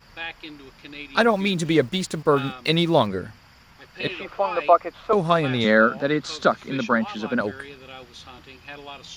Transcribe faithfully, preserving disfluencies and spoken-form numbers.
back into a Canadian I don't mean to be a beast of burden um, any longer. She flung the bucket so high in the air that it stuck in the branches of an oak.